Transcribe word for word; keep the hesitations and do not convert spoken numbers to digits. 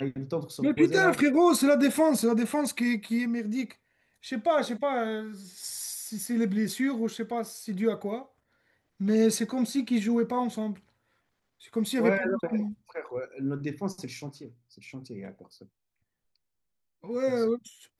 il a eu le temps de se Mais reposer putain, là. frérot, c'est la défense, c'est la défense qui, qui est merdique. Je sais pas, je sais pas euh, si c'est les blessures ou je sais pas si c'est dû à quoi, mais c'est comme si qu'ils jouaient pas ensemble. C'est comme s'il y avait Ouais, pas non, mais, de... frère, ouais, notre défense, c'est le chantier. C'est le chantier, il n'y a personne. Ouais, Personne. ouais.